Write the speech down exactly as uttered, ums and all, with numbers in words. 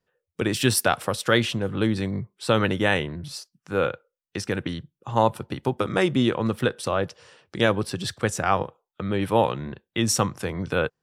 But it's just that frustration of losing so many games that is going to be hard for people. But maybe on the flip side, being able to just quit out and move on is something that